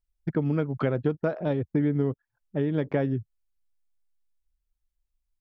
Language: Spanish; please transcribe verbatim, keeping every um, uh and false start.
como una cucarachota, ah, estoy viendo ahí en la calle.